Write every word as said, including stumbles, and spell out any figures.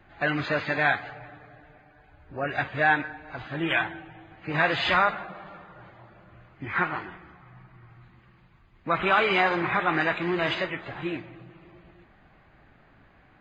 المسلسلات والأفلام الخليعة في هذا الشهر محرمة، وفي غيره أيضا محرمة، لكن هنا يشتد التحريم.